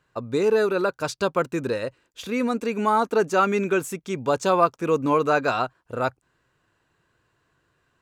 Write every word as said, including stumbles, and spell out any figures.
ಬೇರೆಯವ್ರೆಲ್ಲ ಕಷ್ಟಪಡ್ತಿದ್ರೆ ಶ್ರೀಮಂತ್ರಿಗ್ ಮಾತ್ರ ಜಾಮೀನ್ಗಳ್ ಸಿಕ್ಕಿ ಬಚಾವ್ ಆಗ್ತಿರೋದ್ ನೋಡ್ದಾಗ ರಕ್ತ